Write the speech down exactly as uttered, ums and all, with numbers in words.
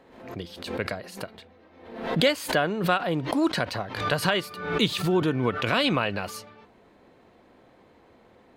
nicht begeistert. Gestern war ein guter Tag, das heißt, ich wurde nur dreimal nass.